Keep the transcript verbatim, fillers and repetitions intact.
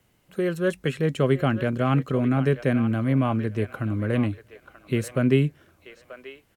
ਸੋ ਇਸ ਵਿੱਚ ਪਿਛਲੇ ਚੌਵੀ ਘੰਟਿਆਂ ਦੌਰਾਨ ਕਰੋਨਾ ਦੇ ਤਿੰਨ ਨਵੇਂ ਮਾਮਲੇ ਦੇਖਣ ਨੂੰ ਮਿਲੇ ਨੇ। ਇਸ ਸੰਬੰਧੀ